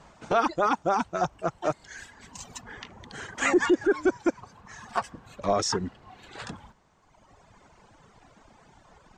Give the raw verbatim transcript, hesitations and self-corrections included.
Awesome.